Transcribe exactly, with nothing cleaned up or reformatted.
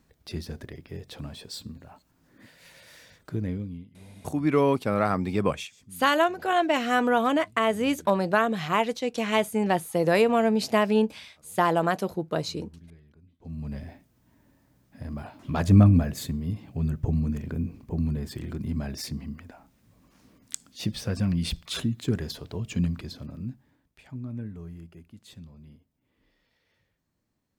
제자들에게 전하셨습니다. 그 내용이 خوبی رو کنار همدیگه باشیم. سلام میکنم به همراهان عزیز. امیدوارم هر جا که هستین و صدای ما رو میشنوین سلامت و خوب باشین. 본문의 마지막 말씀이 오늘 본문에 읽은 본문에서 읽은 이 말씀입니다. 십사 장 이십칠 절에서도 주님께서는 평안을 너희에게 끼치노니